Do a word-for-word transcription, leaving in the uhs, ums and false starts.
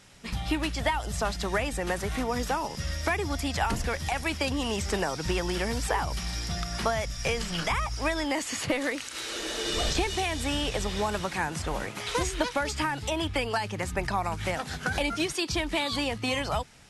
He reaches out and starts to raise him as if he were his own. Freddie will teach Oscar everything he needs to know to be a leader himself. But is that really necessary? Chimpanzee is a one-of-a-kind story. This is the first time anything like it has been caught on film. And if you see Chimpanzee in theaters... oh.